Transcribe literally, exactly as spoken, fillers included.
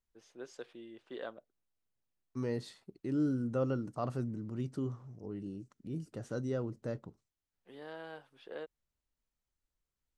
بس لسه في في امل. ماشي. ايه الدولة اللي اتعرفت بالبوريتو والكاساديا والتاكو؟ ياه مش قادر.